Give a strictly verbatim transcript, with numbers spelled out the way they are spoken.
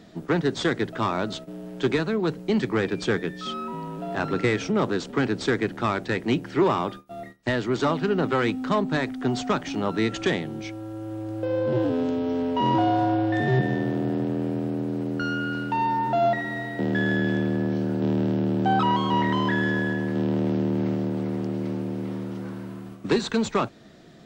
Printed circuit cards together with integrated circuits. Application of this printed circuit card technique throughout has resulted in a very compact construction of the exchange. This construction